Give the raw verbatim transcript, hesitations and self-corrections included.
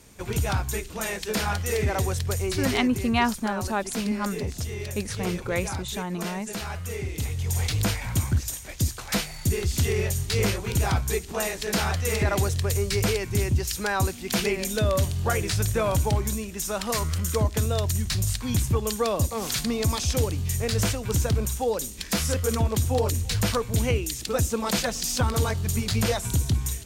We got big plans and ideas. Gotta whisper in your than anything else now that I've seen Hamlet, exclaimed Grace with shining eyes. This year, yeah, we got big plans and ideas. Gotta whisper in your ear, dear, just smile if you can. Lady love, bright as a dove, all you need is a hug. From dark and love, you can squeeze, fill and rub. Uh, me and my shorty, and the silver seven forty, sipping on a forty. Purple haze, blessing my chest is shining like the B B S.